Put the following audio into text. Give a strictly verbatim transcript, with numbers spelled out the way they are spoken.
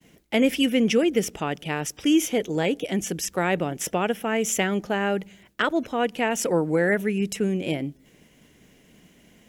And if you've enjoyed this podcast, please hit like and subscribe on Spotify, SoundCloud, Apple Podcasts, or wherever you tune in.